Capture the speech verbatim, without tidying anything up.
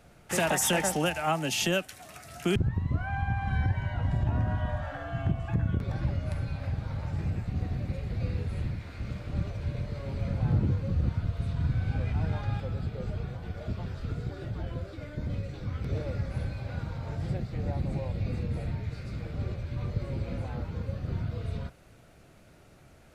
Out of six lit on the ship. Food